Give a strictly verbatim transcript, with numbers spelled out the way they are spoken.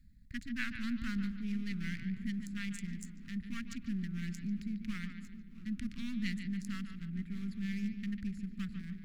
Cut about one pound of veal liver in thin slices, and four chicken livers in two parts, and put all this in a saucepan with rosemary and a piece of butter.